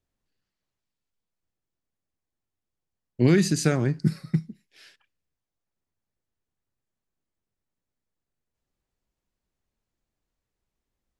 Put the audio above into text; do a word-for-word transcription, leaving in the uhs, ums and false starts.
Oui, c'est ça, oui.